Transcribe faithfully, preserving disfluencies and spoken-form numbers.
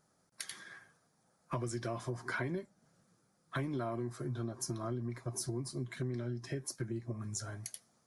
Aber sie darf auch keine Einladung für internationale Migrations- und Kriminalitätsbewegungen sein.